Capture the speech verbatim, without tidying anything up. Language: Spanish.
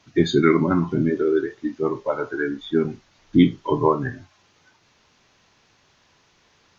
Es el hermano gemelo del escritor para televisión Steve O'Donnell.